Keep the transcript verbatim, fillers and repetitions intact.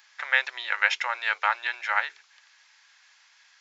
Recommend me a restaurant near Banyan Drive.